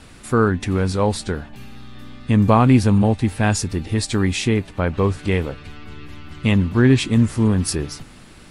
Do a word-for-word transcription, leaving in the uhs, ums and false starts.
referred to as Ulster, embodies a multifaceted history shaped by both Gaelic and British influences.